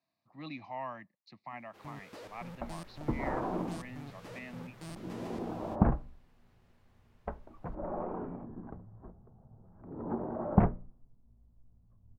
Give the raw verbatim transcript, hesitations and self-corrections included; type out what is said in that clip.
really hard to find our clients. A lot of them are spare, our friends, our family.